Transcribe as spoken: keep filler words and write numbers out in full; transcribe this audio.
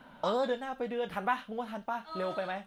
เออเดือนหน้าไปเดือนทันปะมึงว่าทันปะเร็วไปไหม